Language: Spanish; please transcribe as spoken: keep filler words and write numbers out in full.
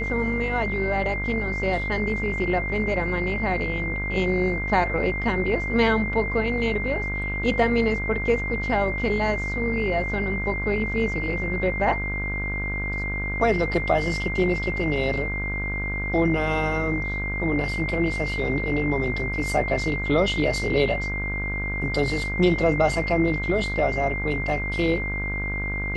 eso me va a ayudar a que no sea tan difícil aprender a manejar en, en carro de cambios. Me da un poco de nervios y también es porque he escuchado que las subidas son un poco difíciles, ¿es verdad? Pues lo que pasa es que tienes que tener una, como una sincronización en el momento en que sacas el clutch y aceleras. Entonces, mientras vas sacando el clutch, te vas a dar cuenta que